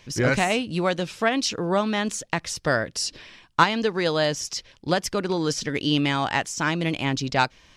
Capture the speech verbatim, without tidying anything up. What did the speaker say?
Yes. Okay? You are the French romance expert. I am the realist. Let's go to the listener email at simon and angie dot com.